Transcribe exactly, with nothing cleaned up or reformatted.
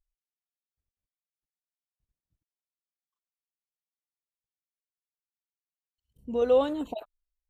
Bologna fa